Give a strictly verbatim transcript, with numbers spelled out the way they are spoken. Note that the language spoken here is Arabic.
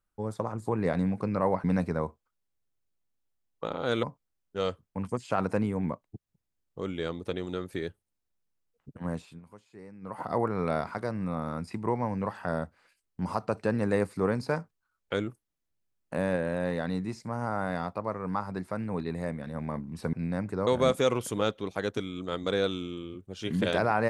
هو صباح الفل، يعني ممكن نروح منها كده اهو. ما لا. اه. ونخش على تاني يوم بقى. قول لي يا عم، تاني يوم نعمل فيه ايه؟ ماشي، نخش ايه، نروح اول حاجة ن- نسيب روما ونروح آه، المحطة التانية اللي هي فلورنسا. حلو. آه يعني دي اسمها يعتبر معهد الفن والإلهام، يعني هم مسمينهم كده اهو هو بقى يعني. فيها الرسومات والحاجات المعمارية الفشيخة بيتقال يعني. عليها